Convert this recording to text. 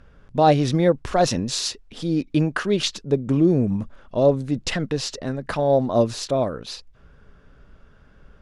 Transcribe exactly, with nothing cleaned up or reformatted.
By his mere presence he increased the gloom of the tempest and the calm of stars.